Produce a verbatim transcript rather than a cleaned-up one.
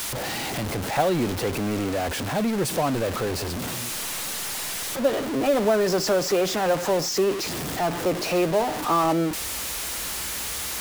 and compel you to take immediate action. How do you respond to that criticism? The Native Women's Association had a full seat at the table. Um,